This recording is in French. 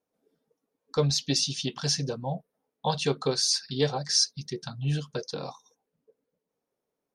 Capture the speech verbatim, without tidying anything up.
Comme spécifié précédemment, Antiochos Hiérax était un usurpateur.